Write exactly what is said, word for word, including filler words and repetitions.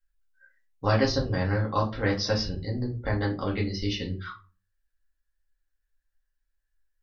Waddesdon Manor operates as an independent organisation.